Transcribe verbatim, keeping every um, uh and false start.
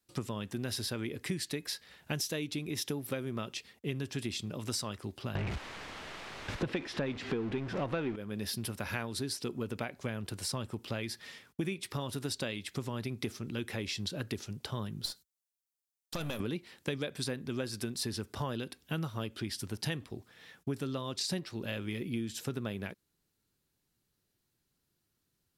provide the necessary acoustics, and staging is still very much in the tradition of the cycle play. The fixed stage buildings are very reminiscent of the houses that were the background to the cycle plays, with each part of the stage providing different locations at different times. Primarily, they represent the residences of Pilate and the High Priest of the Temple, with the large central area used for the main act.